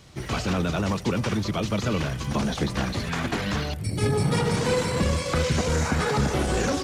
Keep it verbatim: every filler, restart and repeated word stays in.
Passen el Nadal amb els quaranta principals Barcelona. Bones festes.